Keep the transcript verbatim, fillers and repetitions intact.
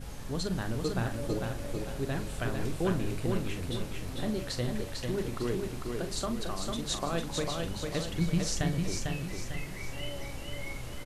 was a man of a bad form, without family or near connections, and eccentric to a degree, but sometimes inspired questions as to his sanity.